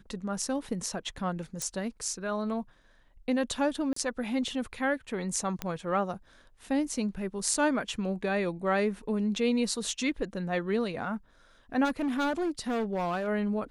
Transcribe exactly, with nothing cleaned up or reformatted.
conducted myself in such kind of mistakes, said Eleanor, in a total misapprehension of character in some point or other, fancying people so much more gay or grave or ingenious or stupid than they really are, and I can hardly tell why or in what